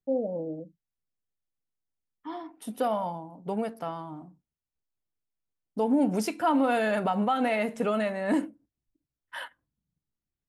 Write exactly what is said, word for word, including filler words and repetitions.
오, 진짜 너무했다. 너무 무식함을 만반에 드러내는.